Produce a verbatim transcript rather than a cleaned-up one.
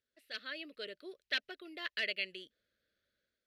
సహాయం కొరకు తప్పకుండా అడగండి.